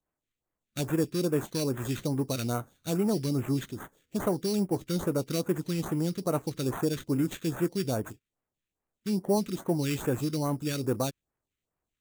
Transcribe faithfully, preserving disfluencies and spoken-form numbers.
A diretora da Escola de Gestão do Paraná, Aline Albano Justus, ressaltou a importância da troca de conhecimento para fortalecer as políticas de equidade. Encontros como este ajudam a ampliar o debate